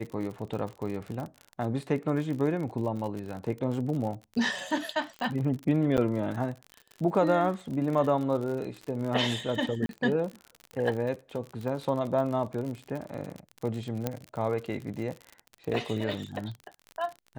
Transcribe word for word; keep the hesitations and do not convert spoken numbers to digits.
koyuyor, fotoğraf koyuyor filan. Hani biz teknolojiyi böyle mi kullanmalıyız yani? Teknoloji bu mu? Bilmiyorum yani. Hani bu kadar bilim adamları, işte mühendisler çalıştı. Evet, çok güzel. Sonra ben ne yapıyorum işte e, kocacığımla kahve keyfi diye şey koyuyorum yani.